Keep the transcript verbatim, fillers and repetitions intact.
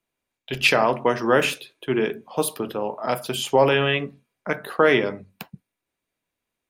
The child was rushed to the hospital after swallowing a crayon.